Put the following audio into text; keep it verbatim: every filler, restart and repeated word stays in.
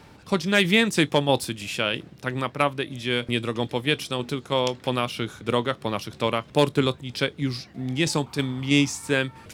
Choć najwięcej pomocy dzisiaj tak naprawdę idzie nie drogą powietrzną, tylko po naszych drogach, po naszych torach. Porty lotnicze już nie są tym miejscem,